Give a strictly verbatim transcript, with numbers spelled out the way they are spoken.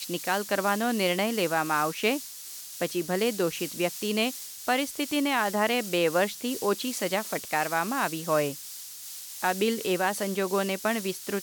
નિકાલ કરવાનો નિર્ણય લેવામાં આવશે. પછી ભલે દોષિત વ્યક્તિને પરિસ્થિતિને આધારે બે વર્ષથી ઓછી સજા ફટકારવામાં આવી હોય. આ બિલ એવા સંજોગોને પણ વિસ્તૃત